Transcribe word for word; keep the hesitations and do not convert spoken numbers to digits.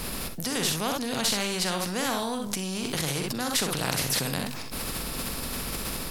Dus wat nu als jij jezelf wel die reep melkchocolade gaat gunnen?